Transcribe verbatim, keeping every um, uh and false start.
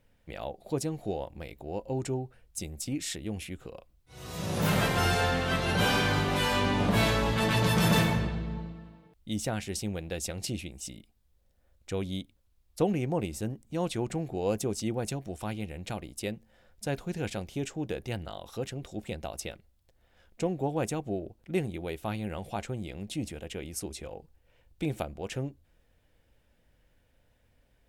苗或将获美国、欧洲紧急使用许可。以下是新闻的详细讯息。周一，总理莫里森要求中国就其外交部发言人赵立坚在推特上贴出的电脑合成图片道歉。中国外交部另一位发言人华春莹拒绝了这一诉求，并反驳称，